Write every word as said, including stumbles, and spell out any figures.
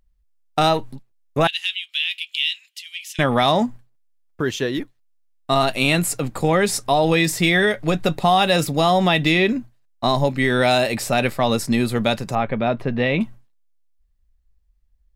Uh, glad to have you back again, two weeks in a row. Appreciate you. Uh, Ants, of course, always here with the pod as well, my dude. I uh, hope you're uh, excited for all this news we're about to talk about today.